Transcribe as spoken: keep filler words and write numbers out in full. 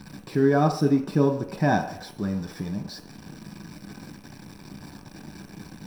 Curiosity killed the cat, explained the Phoenix.